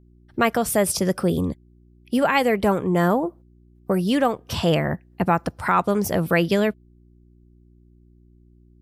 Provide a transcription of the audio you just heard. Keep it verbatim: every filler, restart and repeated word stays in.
Michael says to the Queen, "You either don't know or you don't care about the problems of regular